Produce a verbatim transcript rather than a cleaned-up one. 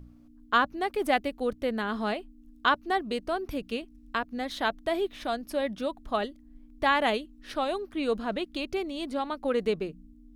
আপনাকে যাতে করতে না হয়, আপনার বেতন থেকে আপনার সাপ্তাহিক সঞ্চয়ের যোগফল তারাই স্বয়ংক্রিয়ভাবে কেটে নিয়ে জমা করে দেবে।